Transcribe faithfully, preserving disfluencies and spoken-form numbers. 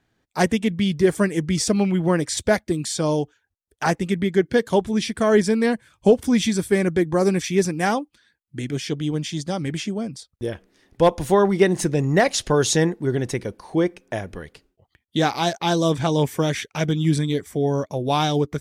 I think it'd be different. It'd be someone we weren't expecting. So I think it'd be a good pick. Hopefully Sha'Carri's in there. Hopefully she's a fan of Big Brother. And if she isn't now, maybe she'll be when she's done. Maybe she wins. Yeah. But before we get into the next person, we're going to take a quick ad break. Yeah, I, I love HelloFresh. I've been using it for a while with the